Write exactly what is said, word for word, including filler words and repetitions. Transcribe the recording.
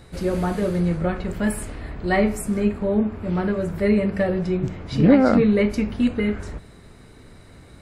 Your mother, when you brought your first live snake home, your mother was very encouraging. She yeah. actually let you keep it.